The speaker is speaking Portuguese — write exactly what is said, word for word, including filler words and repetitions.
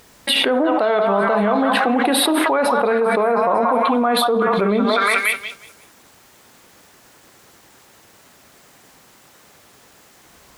te perguntar, eu ia perguntar realmente como que isso foi, essa trajetória. Fala um pouquinho mais sobre pra mim.